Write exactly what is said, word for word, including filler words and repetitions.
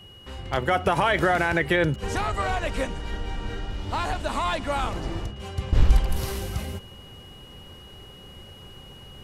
I've got the high ground, Anakin. It's over, Anakin. I have the high ground.